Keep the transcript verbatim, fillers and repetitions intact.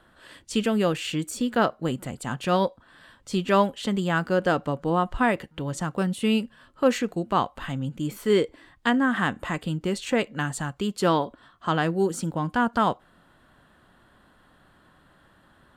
其中有十七个位在加州。其中圣地亚哥的 Balboa Park 夺下冠军，赫氏古堡排名第四，安纳罕 Packing District 拿下第九，好莱坞星光大道